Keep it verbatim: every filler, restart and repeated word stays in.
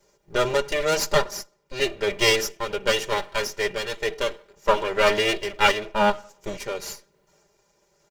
The material stocks lead the gains on the benchmark as they benefited from a rally in iron ore futures.